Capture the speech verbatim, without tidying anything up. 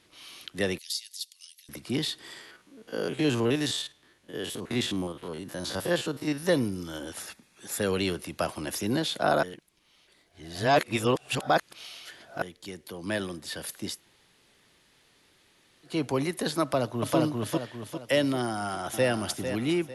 διαδικασία της κριτικής. Ο κ. Βορύδης στο κρίσιμο το ήταν σαφές ότι δεν θεωρεί ότι υπάρχουν ευθύνες, άρα Ζακ και το μέλλον της αυτής και οι πολίτες να παρακολουθούν, παρακολουθούν ένα θέαμα στη Βουλή